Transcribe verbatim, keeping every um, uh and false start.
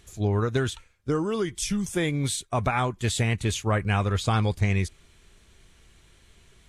Florida. There's there are really two things about DeSantis right now that are simultaneous.